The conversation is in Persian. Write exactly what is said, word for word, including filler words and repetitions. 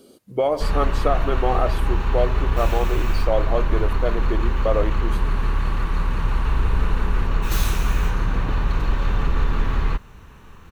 باز هم سهم ما از فوتبال تو تمام این سالها گرفتن بلیط برای دوست.